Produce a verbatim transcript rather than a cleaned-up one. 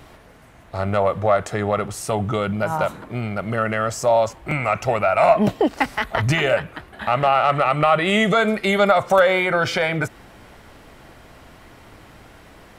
I know it, boy. I tell you what, it was so good, and that's oh. that mm, that marinara sauce. Mm, I tore that up. I did. I'm not. I'm not, I'm not even even afraid or ashamed to.